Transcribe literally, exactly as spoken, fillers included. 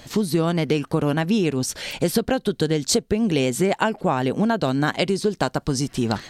diffusione del coronavirus e soprattutto del ceppo inglese al quale una donna è risultata positiva.